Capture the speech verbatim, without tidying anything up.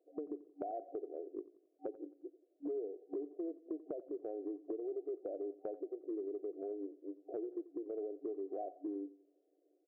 I think it's bad for the Moses. Like, yeah, there's his perspective on he's getting a little bit better. Like, you can see a little bit more. He's, he's played the two middle infielders last week.